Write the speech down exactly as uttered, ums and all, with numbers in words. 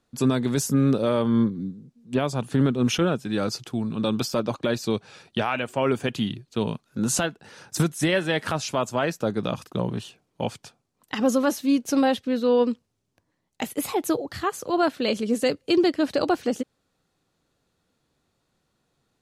so einer gewissen, ähm, ja, es hat viel mit einem Schönheitsideal zu tun. Und dann bist du halt auch gleich so, ja, der faule Fetti. So. Und das ist halt, es wird sehr, sehr krass schwarz-weiß da gedacht, glaube ich, oft. Aber sowas wie zum Beispiel so, es ist halt so krass oberflächlich, es ist der Inbegriff der Oberflächlichkeit.